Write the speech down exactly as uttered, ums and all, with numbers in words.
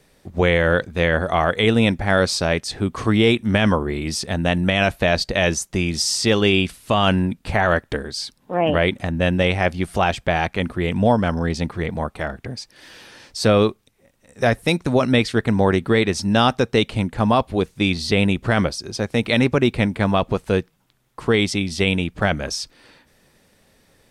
where there are alien parasites who create memories and then manifest as these silly, fun characters. Right. Right. And then they have you flash back and create more memories and create more characters. So I think that what makes Rick and Morty great is not that they can come up with these zany premises. I think anybody can come up with a crazy, zany premise.